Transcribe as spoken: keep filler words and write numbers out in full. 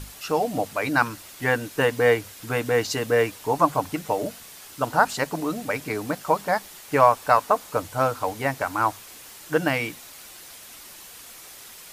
số một bảy năm trên T B V B C B của Văn phòng Chính phủ, Đồng Tháp sẽ cung ứng bảy triệu mét khối cát cho cao tốc Cần Thơ - Hậu Giang - Cà Mau. Đến nay,